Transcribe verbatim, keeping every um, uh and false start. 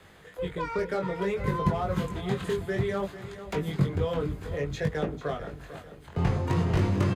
You can click on the link in the bottom of the YouTube video and you can go and, and check out the product.